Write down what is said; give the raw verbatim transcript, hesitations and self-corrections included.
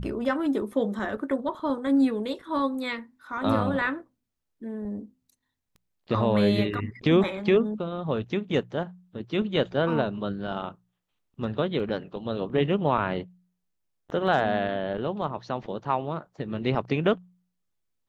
kiểu, giống như chữ phồn thể của Trung Quốc hơn, nó nhiều nét hơn nha, khó nhớ Ờ. lắm. Ừm. Từ Còn hồi mè công trước trước bạn ờ, hồi trước dịch á, hồi trước dịch á ờ, là mình là mình có dự định của mình cũng đi nước ngoài, tức ừm, là lúc mà học xong phổ thông á thì mình đi học tiếng Đức.